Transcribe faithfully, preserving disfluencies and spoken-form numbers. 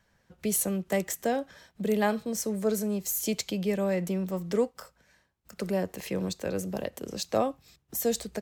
писан текста. Брилянтно са обвързани всички герои един в друг. Като гледате филма, ще разберете защо. Също